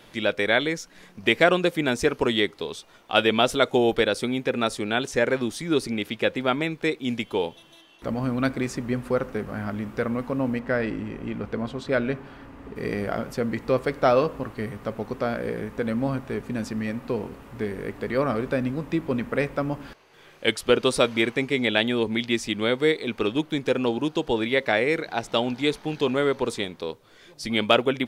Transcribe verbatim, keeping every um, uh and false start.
multilaterales dejaron de financiar proyectos. Además, la cooperación internacional se ha reducido significativamente, indicó. Estamos en una crisis bien fuerte al interno económica y, y los temas sociales eh, se han visto afectados porque tampoco ta, eh, tenemos este financiamiento de exterior, ahorita de ningún tipo, ni préstamos. Expertos advierten que en el año dos mil diecinueve el Producto Interno Bruto podría caer hasta un diez punto nueve por ciento. Sin embargo, el